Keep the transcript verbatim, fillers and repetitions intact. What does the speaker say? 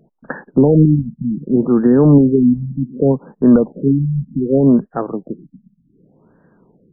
Non hirurehun milioi euroko inbertsioa ziren aurreikusi.